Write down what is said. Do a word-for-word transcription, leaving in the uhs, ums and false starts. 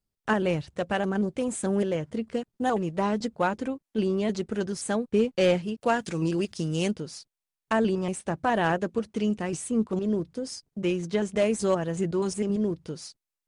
Alerta para manutenção elétrica, na unidade quatro, linha de produção P R quatro mil e quinhentos. A linha está parada por trinta e cinco minutos, desde as dez horas e doze minutos.